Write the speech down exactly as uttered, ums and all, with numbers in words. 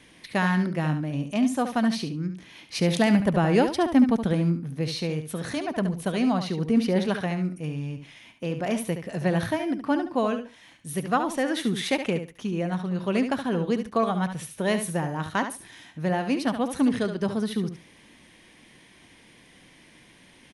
כאן גם אין סוף אנשים שיש להם את הבעיות שאתם פותרים ושצריכים את המוצרים או השירותים שיש לכם בעסק. ולכן, קודם כל, זה כבר עושה איזשהו שקט, כי אנחנו יכולים ככה להוריד את כל רמת הסטרס והלחץ, ולהבין שאנחנו לא צריכים לחיות בתוך איזשהו